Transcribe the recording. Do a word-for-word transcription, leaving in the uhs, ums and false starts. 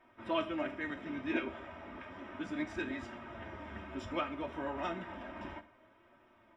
It's always been my favorite thing to do, visiting cities. Just go out and go for a run.